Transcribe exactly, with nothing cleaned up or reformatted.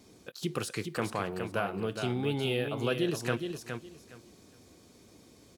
кипрской компании, да, но тем не менее владелец компании